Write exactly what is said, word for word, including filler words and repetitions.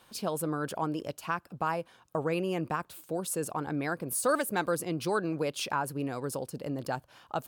Details emerge on the attack by Iranian-backed forces on American service members in Jordan, which, as we know, resulted in the death of